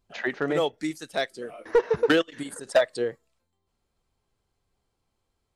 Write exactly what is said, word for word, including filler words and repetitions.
Treat for me? No, beef detector. Really beef detector.